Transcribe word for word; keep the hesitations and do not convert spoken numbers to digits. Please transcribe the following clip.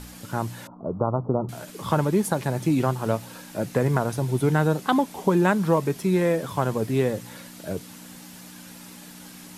هم دعوت شدن. خانواده سلطنتی ایران حالا در این مراسم حضور ندارن، اما کلا رابطه خانواده